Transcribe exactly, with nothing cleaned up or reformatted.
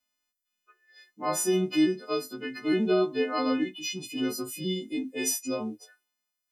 Masing gilt als der Begründer der analytischen Philosophie in Estland.